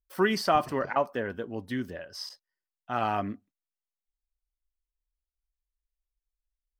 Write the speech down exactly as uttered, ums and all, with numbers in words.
free software out there that will do this. Um,